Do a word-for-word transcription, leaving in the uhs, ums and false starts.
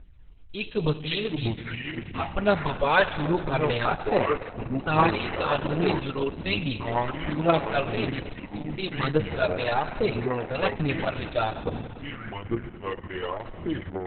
एक वकील अपना व्यापार शुरू करने सारी कानूनी जरूरतें ही पूरा करने की मदद करने रखने पर विचार